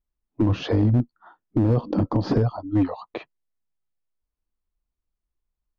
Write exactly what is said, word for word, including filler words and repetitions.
Mosheim meurt d'un cancer à New York.